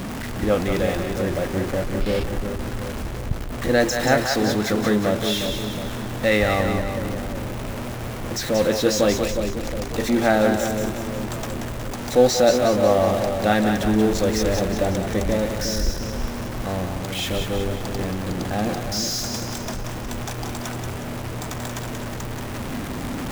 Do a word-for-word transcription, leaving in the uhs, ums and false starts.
You don't need anything like recraft, you're good. It adds pixels, which are pretty much a, um, it's called, it's just like, if you have full set of uh, diamond tools, like say I have a diamond pickaxe, um, shovel, and an axe.